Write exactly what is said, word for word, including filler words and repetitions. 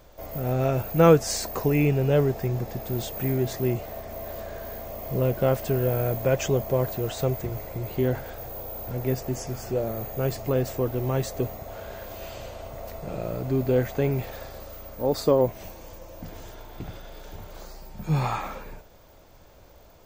Uh, now it's clean and everything, but it was previously like after a bachelor party or something in here. I guess this is a nice place for the mice to uh, do their thing. Also,